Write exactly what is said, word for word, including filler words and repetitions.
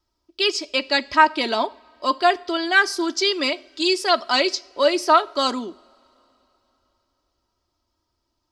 किछु एकट्ठा केलहुँ, ओकर तुलना सूचीमे की सब अछि ओहिसँ करू।